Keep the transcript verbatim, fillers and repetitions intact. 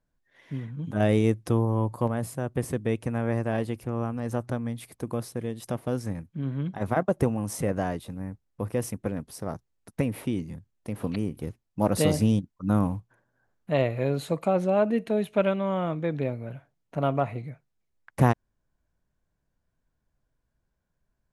Uhum. Daí tu começa a perceber que na verdade aquilo lá não é exatamente o que tu gostaria de estar fazendo. Uhum. Aí vai bater uma ansiedade, né? Porque assim, por exemplo, sei lá, tu tem filho, tem família, mora Tem. sozinho, não. É, eu sou casado e tô esperando uma bebê agora. Tá na barriga.